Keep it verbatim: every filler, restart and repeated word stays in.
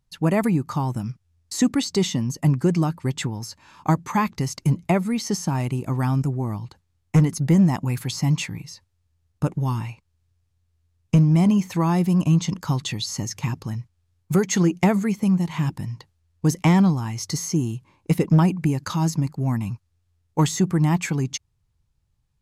whatever you call them, superstitions and good luck rituals are practiced in every society around the world, and it's been that way for centuries. But why? In many thriving ancient cultures, says Kaplan, virtually everything that happened was analyzed to see if it might be a cosmic warning or supernaturally